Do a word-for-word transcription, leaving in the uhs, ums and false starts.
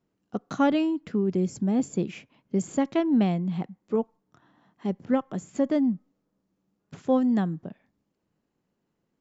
According to this message, the second man had broke had blocked a certain phone number.